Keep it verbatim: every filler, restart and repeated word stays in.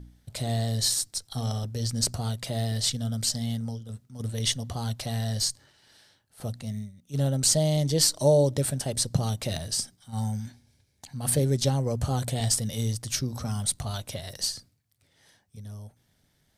podcast, uh, business podcast, you know what I'm saying, Motiv- motivational podcast, fucking, you know what I'm saying, just all different types of podcasts. Um, my favorite genre of podcasting is the True Crimes podcast. You know,